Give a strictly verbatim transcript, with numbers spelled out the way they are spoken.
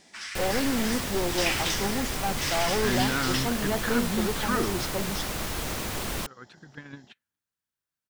Horren minutu edo autobus bat dagoela esan didaten telefonoz bizkaibuzko. So I took advantage.